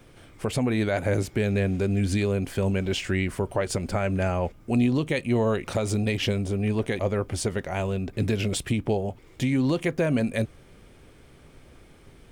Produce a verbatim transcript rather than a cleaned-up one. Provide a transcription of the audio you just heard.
For somebody that has been in the New Zealand film industry for quite some time now, when you look at your cousin nations and you look at other Pacific Island indigenous people, do you look at them and, and